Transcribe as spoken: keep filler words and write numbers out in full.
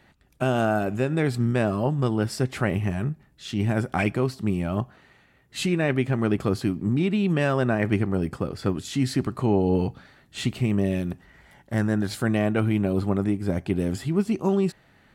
Uh, then there's Mel, Melissa Trahan. She has I Ghost Mio. She and I have become really close too. Meaty Mel and I have become really close. So she's super cool. She came in. And then there's Fernando, who knows, one of the executives. He was the only